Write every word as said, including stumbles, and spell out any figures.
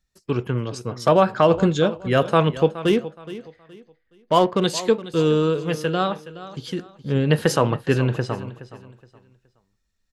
Rutinin aslında. Sabah kalkınca yatağını toplayıp balkona çıkıp e, mesela iki e, nefes almak, derin nefes almak.